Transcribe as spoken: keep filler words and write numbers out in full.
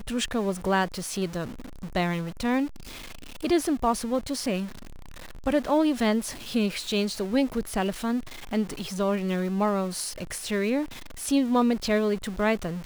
Petrushka was glad to see the Baron return. It is impossible to say, but at all events he exchanged a wink with Selifan, and his ordinary morose exterior seemed momentarily to brighten.